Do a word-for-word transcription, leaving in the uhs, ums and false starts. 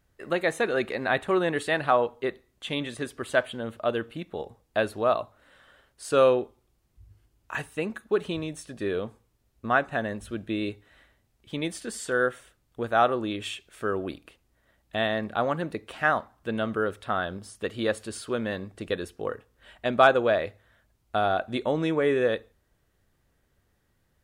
like I said, like, and I totally understand how it changes his perception of other people as well. So I think what he needs to do, my penance would be, he needs to surf without a leash for a week. And I want him to count the number of times that he has to swim in to get his board. And by the way, uh, the only way that